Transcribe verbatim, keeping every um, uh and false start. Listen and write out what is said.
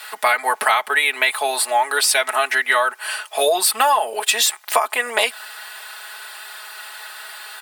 buy more property and make holes longer, seven hundred yard holes? No, just fucking make